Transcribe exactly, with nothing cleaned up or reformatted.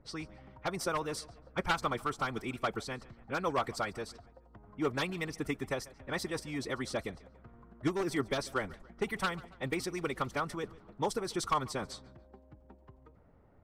Having said all this, I passed on my first time with eighty-five percent, and I'm no rocket scientist. You have ninety minutes to take the test, and I suggest you use every second. Google is your best friend. Take your time, and basically when it comes down to it, most of it's just common sense.